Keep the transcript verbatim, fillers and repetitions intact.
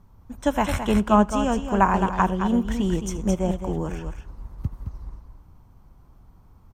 Faint o fechgyn godi o'i gwelyau ar yr un pryd, medde'r gŵr.